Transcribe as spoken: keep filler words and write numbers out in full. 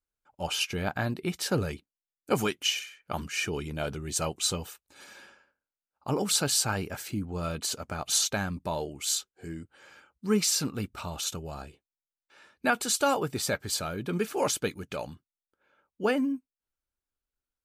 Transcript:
Austria and Italy, of which I'm sure you know the results of. I'll also say a few words about Stan Bowles, who recently passed away. Now, to start with this episode, and before I speak with Dom, when